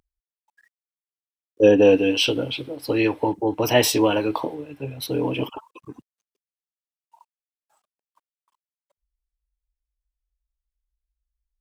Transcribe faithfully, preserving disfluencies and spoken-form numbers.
对对对，是的，是的，所以我我不太习惯那个口味，对，所以我就很